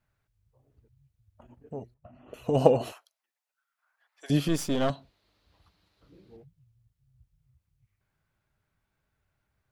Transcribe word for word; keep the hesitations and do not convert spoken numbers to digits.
Oh, oh, c'est difficile, hein?